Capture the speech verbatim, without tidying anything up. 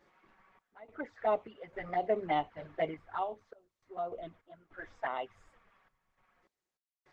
Microscopy is another method, but is also slow and imprecise.